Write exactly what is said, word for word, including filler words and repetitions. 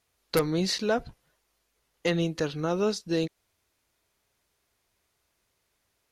Tomislav en internados de